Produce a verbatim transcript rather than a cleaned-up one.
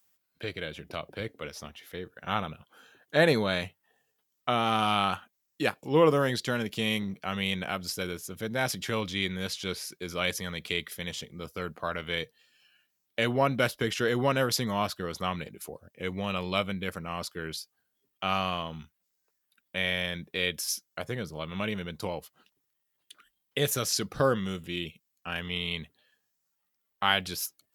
pick it as your top pick, but it's not your favorite. I don't know. Anyway, uh, yeah, Lord of the Rings, Return of the King. I mean, I've just said it's a fantastic trilogy, and this just is icing on the cake, finishing the third part of it. It won Best Picture. It won every single Oscar it was nominated for. It won eleven different Oscars. Um, and it's, I think it was eleven. It might even have been twelve. It's a superb movie. I mean, I just,